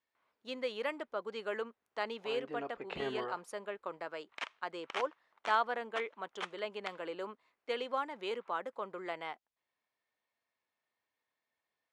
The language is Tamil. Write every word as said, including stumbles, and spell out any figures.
இந்த இரண்டு பகுதிகளும் தனி வேறுபட்ட புவியியல் அம்சங்கள் கொண்டவை. அதேபோல் தாவரங்கள் மற்றும் விலங்கினங்களிலும் தெளிவான வேறுபாடு கொண்டுள்ளன.